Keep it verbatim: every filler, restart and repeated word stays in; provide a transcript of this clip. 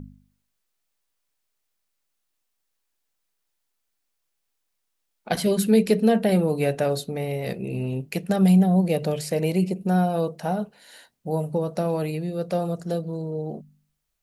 अच्छा, उसमें कितना टाइम हो गया था उसमें? हम्म, कितना महीना हो गया था और सैलरी कितना था? वो हमको बताओ, और ये भी बताओ मतलब वो